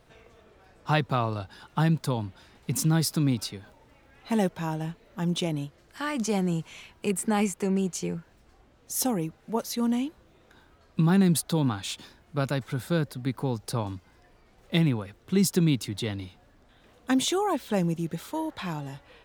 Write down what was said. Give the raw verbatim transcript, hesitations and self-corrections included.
Hi, Paula. I'm Tom. It's nice to meet you. Hello, Paula. I'm Jenny. Hi, Jenny. It's nice to meet you. Sorry, what's your name? My name's Tomasz, but I prefer to be called Tom. Anyway, pleased to meet you, Jenny. I'm sure I've flown with you before, Paula,